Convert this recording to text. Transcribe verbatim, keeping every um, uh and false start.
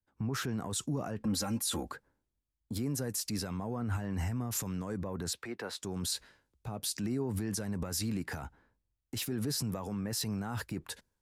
Muscheln aus uraltem Sandzug. Jenseits dieser Mauern hallen Hämmer vom Neubau des Petersdoms. Papst Leo will seine Basilika. Ich will wissen, warum Messing nachgibt